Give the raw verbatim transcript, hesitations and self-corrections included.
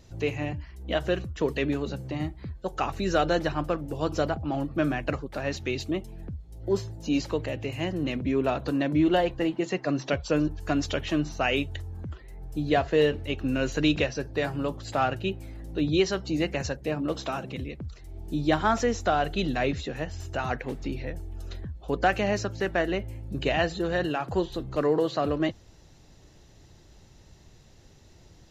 सकते हैं या फिर छोटे भी हो सकते हैं। तो काफी ज्यादा जहां पर बहुत ज्यादा अमाउंट में मैटर होता है स्पेस में, उस चीज को कहते हैं नेब्यूला। तो नेब्यूला एक तरीके से कंस्ट्रक्शन कंस्ट्रक्शन साइट या फिर एक नर्सरी कह सकते हैं हम लोग स्टार की। तो ये सब चीजें कह सकते हैं हम लोग स्टार के लिए। यहां से स्टार की लाइफ जो है स्टार्ट होती है। होता क्या है, सबसे पहले गैस जो है लाखों करोड़ों सालों में